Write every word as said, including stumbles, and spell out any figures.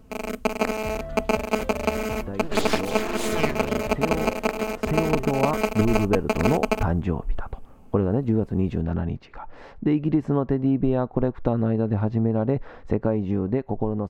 ドア・ルーズベルトの誕生日だと。これがねじゅうがつにじゅうしちにちがで、イギリスのテディベアコレクターの間で始められ、世界中で心の